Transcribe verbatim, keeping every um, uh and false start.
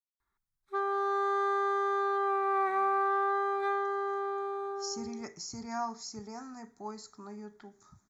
сериал вселенная поиск на ютуб